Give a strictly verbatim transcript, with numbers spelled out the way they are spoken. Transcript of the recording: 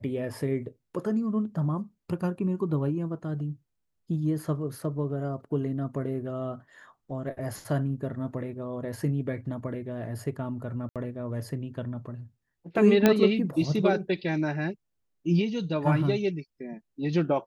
Fatty acid, पता नहीं उन्होंने तमाम प्रकार की मेरे को दवाइयाँ बता दी कि ये सब सब वगैरह आपको लेना पड़ेगा, और ऐसा नहीं करना पड़ेगा, और ऐसे नहीं बैठना पड़ेगा, ऐसे काम करना पड़ेगा, वैसे नहीं करना पड़ेगा। पता तो एक मेरा मतलब यही कि बहुत इसी बात बड़ी। पे कहना है, ये जो हाँ हाँ। दवाइयाँ ये लिखते हैं, ये जो डॉक्टर